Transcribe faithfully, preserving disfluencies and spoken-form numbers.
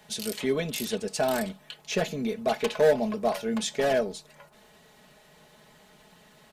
of a few inches at a time, checking it back at home on the bathroom scales.